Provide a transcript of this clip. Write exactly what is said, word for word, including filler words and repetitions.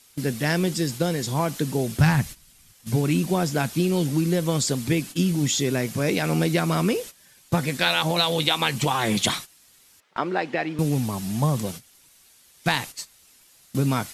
the damage is done. It's hard to go back. Boricuas, Latinos, we live on some big ego shit. Like, pues ella no me llama a mí. ¿Para qué carajo la voy a llamar yo a ella? I'm like that even with my mother. Facts. With my